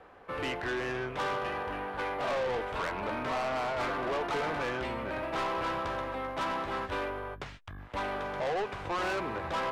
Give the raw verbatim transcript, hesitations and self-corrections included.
Be grin, oh friend of mine, welcome in. Old friend.